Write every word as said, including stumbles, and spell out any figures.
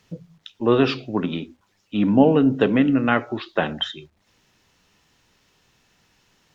La descobrí, i molt lentament anà acostant-s'hi.